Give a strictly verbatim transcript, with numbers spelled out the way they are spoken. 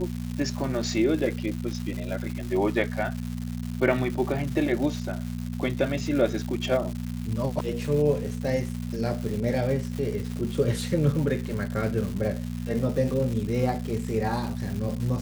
desconocido, ya que pues viene en la región de Boyacá, pero a muy poca gente le gusta. Cuéntame si lo has escuchado. No, de hecho, esta es la primera vez que escucho ese nombre que me acabas de nombrar. No tengo ni idea qué será, o sea, no, no